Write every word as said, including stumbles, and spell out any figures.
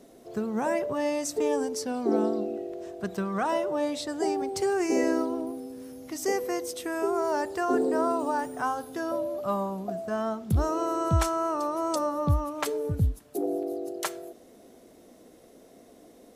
The right way is feeling so wrong, but the right way should lead me to you. Cause if it's true, I don't know what I'll do. Oh, the moon